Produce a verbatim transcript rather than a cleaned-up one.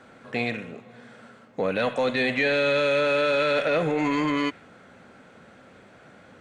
ولقد جاءهم